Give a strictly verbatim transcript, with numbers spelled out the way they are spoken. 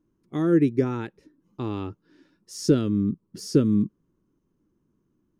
already got uh, some some